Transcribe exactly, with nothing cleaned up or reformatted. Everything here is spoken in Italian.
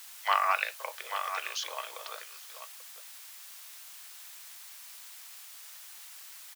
Male, proprio, male, delusione, guarda.